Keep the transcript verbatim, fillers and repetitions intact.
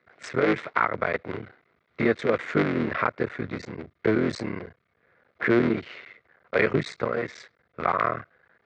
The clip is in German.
zwölf Arbeiten, die er zu erfüllen hatte für diesen bösen König Eurystheus, war,